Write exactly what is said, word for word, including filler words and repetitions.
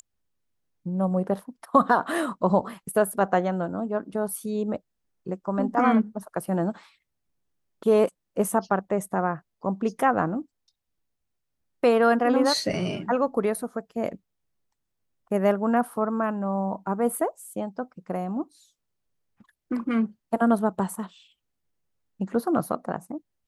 no muy perfecto. Ojo, estás batallando, ¿no? Yo, yo sí me, le comentaba en Ujú. otras ocasiones, ¿no? Que esa parte estaba complicada, ¿no? Pero en No realidad sé. algo curioso fue que, que de alguna forma no, a veces siento que creemos Ujú. que no nos va a pasar, incluso nosotras, ¿eh?